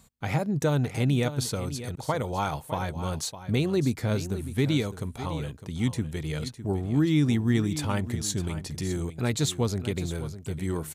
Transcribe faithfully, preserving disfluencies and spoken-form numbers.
I hadn't done any episodes in quite a while, five months, mainly because the video component, the YouTube videos, were really, really time-consuming to do, and I just wasn't getting the, the viewer